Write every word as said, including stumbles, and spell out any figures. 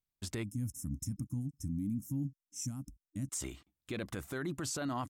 Day gift from typical to meaningful? Shop Etsy. Get up to thirty percent off